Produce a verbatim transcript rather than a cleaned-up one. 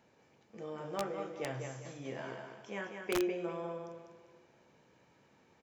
No lah not really kia si lah, kia pain lor.